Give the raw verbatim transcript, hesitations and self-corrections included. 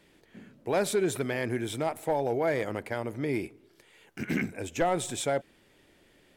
Blessed is the man who does not fall away on account of me. As John's disciple,